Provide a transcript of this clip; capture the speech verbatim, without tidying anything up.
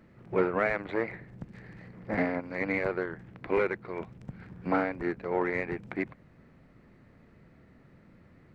with Ramsey and any other political minded oriented people.